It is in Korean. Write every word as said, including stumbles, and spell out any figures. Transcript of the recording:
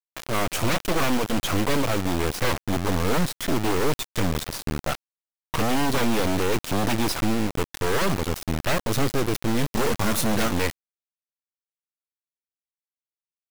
어, 종합적으로 한번 좀 점검을 하기 위해서 이분을 스튜디오에 직접 모셨습니다. 권인정연대 김대기 상대표 모셨습니다. 어서 오세요, 대표님. 네, 반갑습니다. 네.